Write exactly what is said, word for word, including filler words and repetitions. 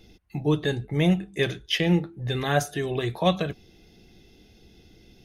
Būtent Ming ir Čing dinastijų laikotarpiu